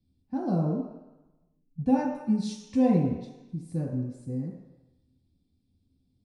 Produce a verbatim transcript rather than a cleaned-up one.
"Hello, that is strange," he suddenly said.